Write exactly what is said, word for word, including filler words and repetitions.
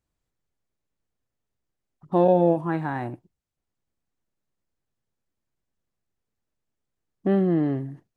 ほう、はいはい。うん。